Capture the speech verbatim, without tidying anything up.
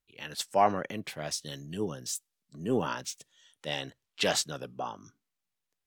and it's far more interesting and nuanced, nuanced than just another bum.